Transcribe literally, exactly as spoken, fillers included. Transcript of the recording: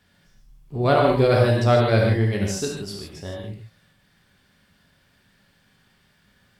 Why don't we go ahead and talk about who you're going to sit this week, Sandy?